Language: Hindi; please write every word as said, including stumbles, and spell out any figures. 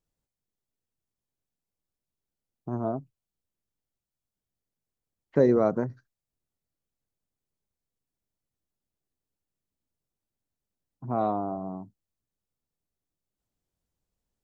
हाँ हाँ। सही बात है। हाँ